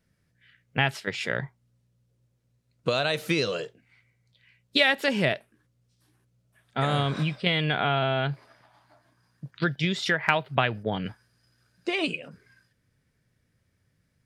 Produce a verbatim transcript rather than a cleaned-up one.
That's for sure. But I feel it. Yeah, it's a hit. Um, you can uh, reduce your health by one. Damn.